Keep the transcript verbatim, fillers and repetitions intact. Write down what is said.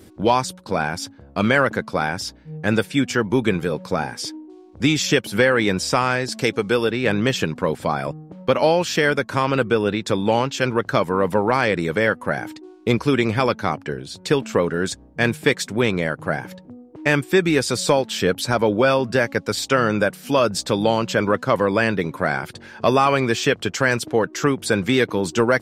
Wasp-class, America-class, and the future Bougainville-class. These ships vary in size, capability, and mission profile, but all share the common ability to launch and recover a variety of aircraft, including helicopters, tiltrotors, and fixed-wing aircraft. Amphibious assault ships have a well deck at the stern that floods to launch and recover landing craft, allowing the ship to transport troops and vehicles directly